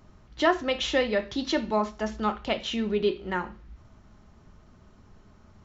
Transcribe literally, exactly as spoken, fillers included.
Just make sure your teacher boss does not catch you with it now.